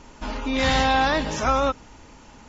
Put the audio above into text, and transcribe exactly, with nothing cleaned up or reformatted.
يدعو